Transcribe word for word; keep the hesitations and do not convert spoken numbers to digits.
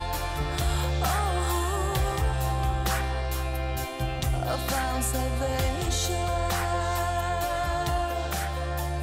I found salvation.